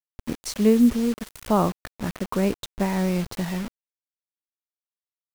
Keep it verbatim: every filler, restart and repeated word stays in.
It loomed through the fog like a great barrier to her.